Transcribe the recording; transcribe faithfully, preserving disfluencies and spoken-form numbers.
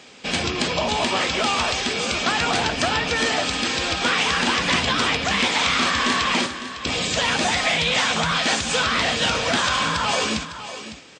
Oh my God! I don't have time for this! I have a midnight breathing! They're leaving me up on the side of the road!